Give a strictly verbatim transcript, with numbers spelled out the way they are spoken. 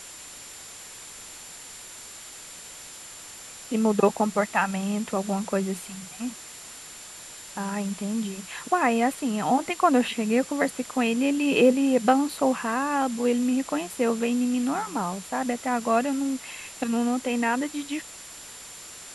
Se mudou o comportamento, alguma coisa assim, né? Ah, entendi. Uai, assim, ontem quando eu cheguei, eu conversei com ele, ele, ele balançou o rabo, ele me reconheceu, veio em mim normal, sabe? Até agora eu não, eu não notei nada de